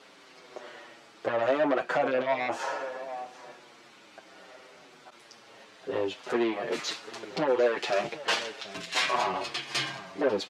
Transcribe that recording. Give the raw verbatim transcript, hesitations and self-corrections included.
But I am going to cut it off. It's pretty, it's an old air tank. Um, it was